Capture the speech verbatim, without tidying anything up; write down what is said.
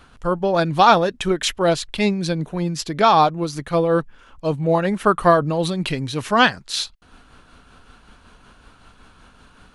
Purple and violet, to express kings and queens to God, was the color of mourning for cardinals and kings of France.